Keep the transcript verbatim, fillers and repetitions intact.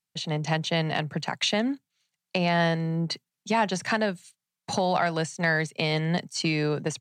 intention and protection. And yeah, just kind of pull our listeners in to this